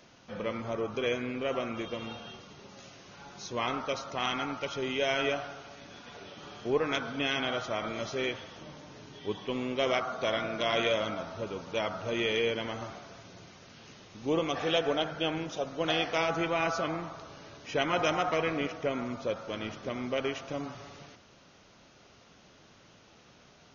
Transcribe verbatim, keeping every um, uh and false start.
ब्रह्मरुद्रेन्द्रवन्दितं स्वान्तस्थानन्तशय्याय पूर्णज्ञानरसार्णसे उत्तुङ्गवाक्तरङ्गाय नभ्यदुग्धाभ्यये नमः। गुरुमखिलगुणज्ञं सद्गुणैकाधिवासं शमदमपरिनिष्ठं सत्त्वनिष्ठं वरिष्ठं